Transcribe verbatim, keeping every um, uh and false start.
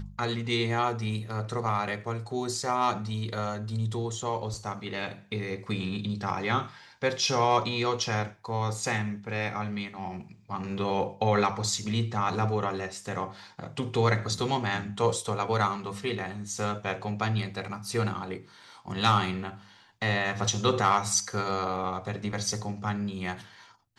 all'idea di eh, trovare qualcosa di eh, dignitoso o stabile eh, qui in Italia. Perciò io cerco sempre, almeno quando ho la possibilità, lavoro all'estero. Eh, tuttora in questo momento sto lavorando freelance per compagnie internazionali online, eh, facendo task eh, per diverse compagnie.